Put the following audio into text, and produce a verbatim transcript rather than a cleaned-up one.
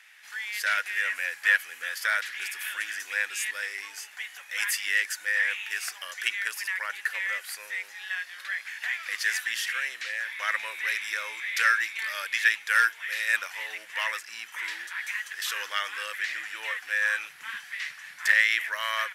Shout out to them, man. Definitely, man. Shout out to Mister Freezy, Land of Slaves, A T X, man. Pis uh, Pink Pistols project coming up soon. H S B Stream, man. Bottom Up Radio, Dirty, uh, D J Dirt, man. The whole Ballers Eve crew. They show a lot of love in New York, man. Dave, Rob,